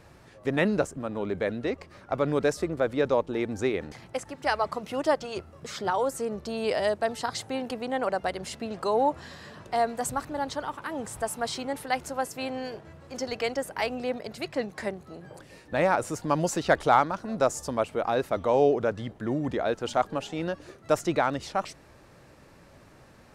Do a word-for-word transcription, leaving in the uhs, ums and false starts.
Wir nennen das immer nur lebendig, aber nur deswegen, weil wir dort Leben sehen. Es gibt ja aber Computer, die schlau sind, die äh, beim Schachspielen gewinnen oder bei dem Spiel Go. Ähm, das macht mir dann schon auch Angst, dass Maschinen vielleicht sowas wie ein intelligentes Eigenleben entwickeln könnten. Naja, es ist, man muss sich ja klar machen, dass zum Beispiel AlphaGo oder Deep Blue, die alte Schachmaschine, dass die gar nicht Schach spielen.